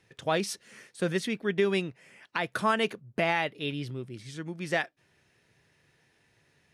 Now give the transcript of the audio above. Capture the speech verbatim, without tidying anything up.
twice. So this week we're doing iconic bad eighties movies. These are movies that